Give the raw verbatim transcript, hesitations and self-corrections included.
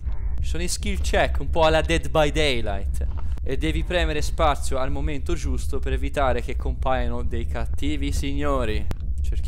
Sono i skill check, un po' alla Dead by Daylight. E devi premere spazio al momento giusto per evitare che compaiano dei cattivi signori.